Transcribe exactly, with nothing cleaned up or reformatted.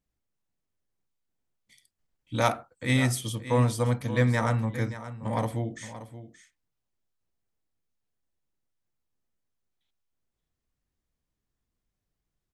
لا، ايه السوسوبرانوس ده؟ ما تكلمني عنه كده، ما معرفوش.